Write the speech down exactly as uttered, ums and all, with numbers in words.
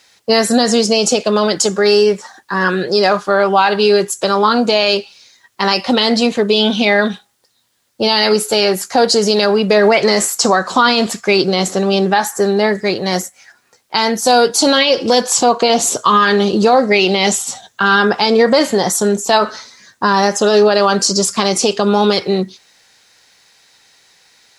you know, sometimes we just need to take a moment to breathe. Um, you know, for a lot of you, it's been a long day, and I commend you for being here. You know, I always say as coaches, you know, we bear witness to our clients' greatness and we invest in their greatness. And so tonight, let's focus on your greatness um, and your business. And so uh, that's really what I want to just kind of take a moment and